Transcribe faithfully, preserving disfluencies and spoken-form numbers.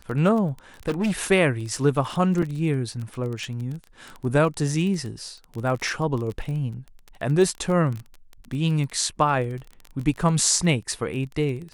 For know that we fairies live a hundred years in flourishing youth, without diseases, without trouble or pain. And this term being expired, we become snakes for eight days.